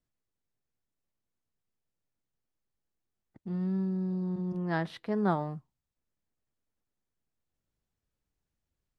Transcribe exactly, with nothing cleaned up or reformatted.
Hum, acho que não.